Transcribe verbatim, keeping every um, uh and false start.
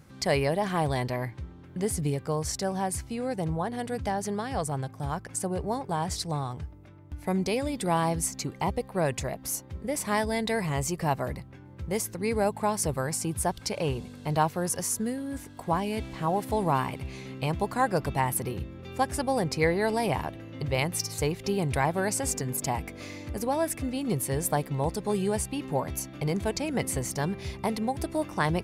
Toyota Highlander. This vehicle still has fewer than one hundred thousand miles on the clock, so it won't last long. From daily drives to epic road trips, this Highlander has you covered. This three-row crossover seats up to eight and offers a smooth, quiet, powerful ride, ample cargo capacity, flexible interior layout, advanced safety and driver assistance tech, as well as conveniences like multiple U S B ports, an infotainment system, and multiple climate